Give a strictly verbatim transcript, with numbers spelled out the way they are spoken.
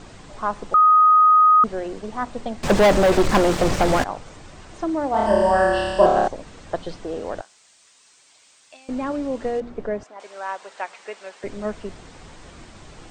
possible injury, we have to think the blood may be coming from somewhere else, somewhere like a large blood vessel, such as the aorta. And now we will go to the gross anatomy lab with Doctor Good Murphy.